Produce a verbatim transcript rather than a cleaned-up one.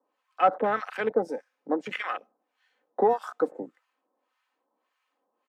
עד כאן החלק הזה, ממשיכים הלאה. כוח כפול.